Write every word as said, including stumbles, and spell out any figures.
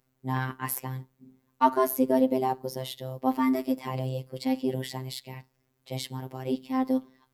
نه اصلاً. آکاش سیگاری به لب گذاشت و با فندک طلایی کوچکی روشنش کرد. چشما رو باریک کرد و